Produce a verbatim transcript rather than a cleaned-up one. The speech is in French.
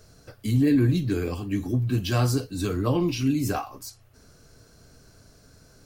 Il est le leader du groupe de jazz The Lounge Lizards.